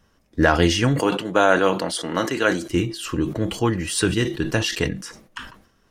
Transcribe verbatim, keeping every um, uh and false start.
La région retomba alors dans son intégralité sous le contrôle du soviet de Tachkent.